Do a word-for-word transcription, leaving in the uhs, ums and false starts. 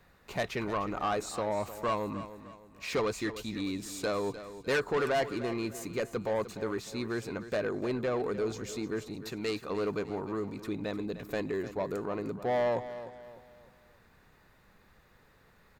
catch and run I saw from show us your T Ds. So their quarterback either needs to get the ball to the receivers in a better window, or those receivers need to make a little bit more room between them and the defenders while they're running the ball.